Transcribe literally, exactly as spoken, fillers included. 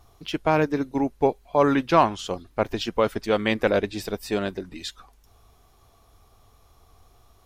principale del gruppo, Holly Johnson, partecipò effettivamente alla registrazione del disco.